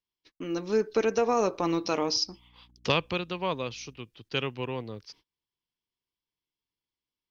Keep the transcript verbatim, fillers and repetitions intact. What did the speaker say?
Ви передавали пану Тарасу? Та передавала, а що тут? Тероборона.